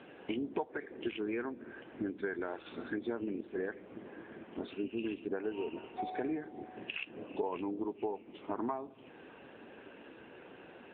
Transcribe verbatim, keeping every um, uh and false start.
un tope que se dieron entre las agencias ministeriales, las agencias ministeriales de la Fiscalía, con un grupo armado.